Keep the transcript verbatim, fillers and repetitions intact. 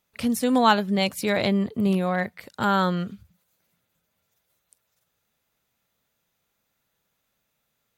consume a lot of Knicks. You're in New York. Um,